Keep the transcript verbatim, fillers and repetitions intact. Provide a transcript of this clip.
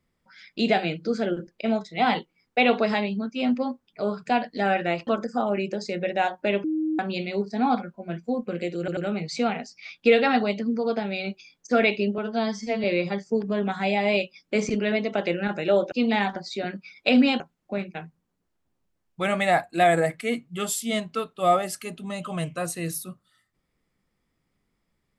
y también tu salud emocional. Pero pues al mismo tiempo, Oscar, la verdad es corte favorito, sí es verdad, pero también me gustan otros, como el fútbol, que tú lo, lo mencionas. Quiero que me cuentes un poco también sobre qué importancia le ves al fútbol más allá de, de simplemente patear una pelota. Que la natación es mi... Cuéntame. Bueno, mira, la verdad es que yo siento, toda vez que tú me comentas esto,